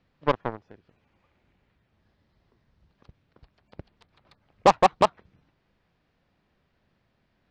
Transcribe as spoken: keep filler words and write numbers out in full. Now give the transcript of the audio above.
Performance ആയിരിക്കും.